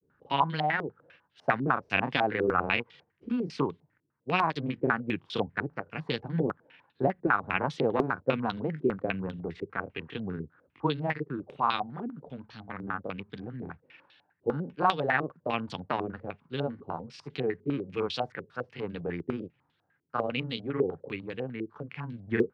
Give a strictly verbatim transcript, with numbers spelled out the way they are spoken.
พร้อมแล้วสำหรับสถานการณ์เลวร้ายที่สุดว่าจะมีการหยุดส่งก๊าซจากรัสเซียทั้งหมดและกล่าวหารัสเซียว่ากำลังเล่นเกมการเมืองโดยใช้ก๊าซเป็นเครื่องมือพูดง่ายก็คือความมั่นคงทางพลังงานตอนนี้เป็นเรื่องใหญ่ผมเล่าไปแล้วตอนสองตอนนะครับเรื่องของ security versus กับ sustainability ตอนนี้ในยุโรปคุยกันเรื่องนี้ค่อนข้างเยอะ